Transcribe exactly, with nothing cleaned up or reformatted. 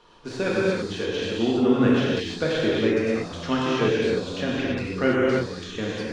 The servants of the churches of all denominations, especially of later times, try to show themselves champions of progress in Christianity.